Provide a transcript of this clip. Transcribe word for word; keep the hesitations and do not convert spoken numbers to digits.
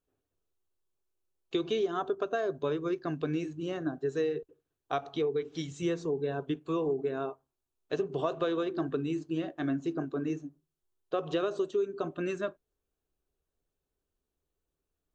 क्योंकि यहाँ पे पता है बड़ी बड़ी कंपनीज भी है ना, जैसे आपकी हो गई टीसीएस हो गया, विप्रो हो गया, ऐसे बहुत बड़ी बड़ी कंपनीज भी हैं, एमएनसी कंपनीज हैं। तो अब जरा सोचो इन कंपनीज में